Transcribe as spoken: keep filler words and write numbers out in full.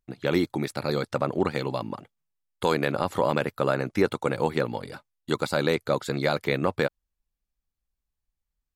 ja liikkumista rajoittavan urheiluvamman. Toinen afroamerikkalainen tietokoneohjelmoija, joka sai leikkauksen jälkeen nopea